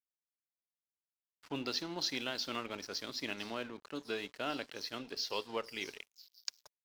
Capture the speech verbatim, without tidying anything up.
Fundación Mozilla es una organización sin ánimo de lucro dedicada a la creación de software libre.